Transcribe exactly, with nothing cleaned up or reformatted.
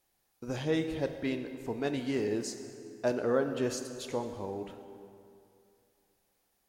The Hague had been for many years an Orangist stronghold.